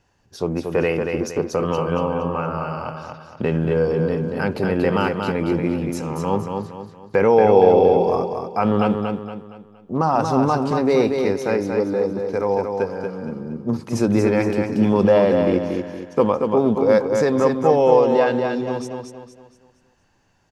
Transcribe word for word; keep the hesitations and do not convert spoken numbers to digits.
sono differenti rispetto a noi, no? Ma nel- nel- anche nelle macchine che utilizzano, no? Però hanno una... Ma sono macchine vecchie, sai, quelle tutte rotte, non ti so dire neanche i modelli. Insomma, comunque, eh, sembra un po' gli anni